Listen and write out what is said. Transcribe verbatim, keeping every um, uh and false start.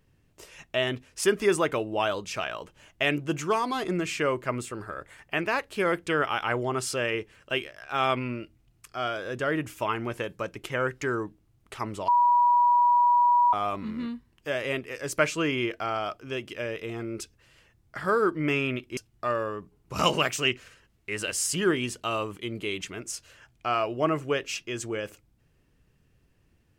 And Cynthia's like a wild child. And the drama in the show comes from her. And that character, I, I want to say, like, um, uh, Dari did fine with it, but the character comes off. Um, mm-hmm. And especially, uh, the, uh, and her main, is, uh, well, actually, is a series of engagements, uh, one of which is with